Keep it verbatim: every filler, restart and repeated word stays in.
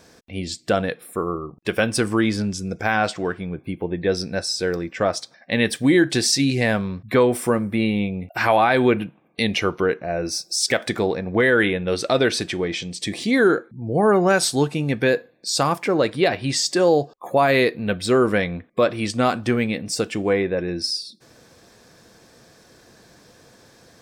He's done it for defensive reasons in the past, working with people that he doesn't necessarily trust. And it's weird to see him go from being how I would interpret as skeptical and wary in those other situations to here more or less looking a bit softer. Like, yeah, he's still quiet and observing, but he's not doing it in such a way that is